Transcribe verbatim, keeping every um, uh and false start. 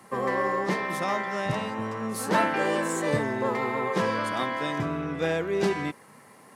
Something simple, something very neat.